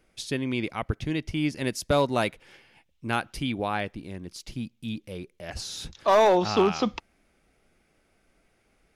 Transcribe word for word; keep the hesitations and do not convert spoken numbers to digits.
sending me the opportunities, and it's spelled like not T Y at the end. It's T E A S. Oh, so uh, it's a